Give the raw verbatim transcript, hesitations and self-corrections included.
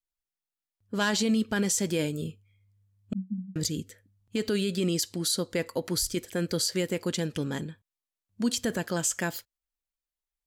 Vážený pane Seděni, musím zemřít. Je to jediný způsob, jak opustit tento svět jako gentleman. Buďte tak laskav